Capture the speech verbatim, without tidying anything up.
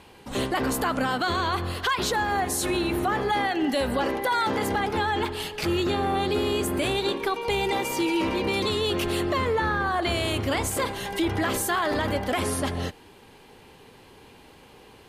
La Costa Brava, aïe, je suis folle de voir tant d'Espagnols crier l'hystérique en péninsule ibérique. Mais l'allégresse fit place à la détresse.